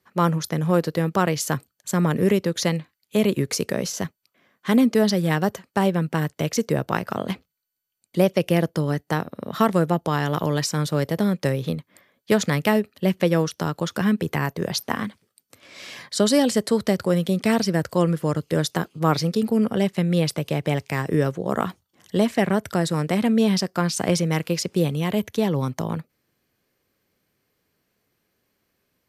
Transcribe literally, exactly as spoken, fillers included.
vanhusten hoitotyön parissa saman yrityksen eri yksiköissä. Hänen työnsä jäävät päivän päätteeksi työpaikalle. Leffe kertoo, että harvoin vapaa-ajalla ollessaan soitetaan töihin. Jos näin käy, Leffe joustaa, koska hän pitää työstään. Sosiaaliset suhteet kuitenkin kärsivät kolmivuorotyöstä, varsinkin kun Leffen mies tekee pelkkää yövuoroa. Leffen ratkaisu on tehdä miehensä kanssa esimerkiksi pieniä retkiä luontoon.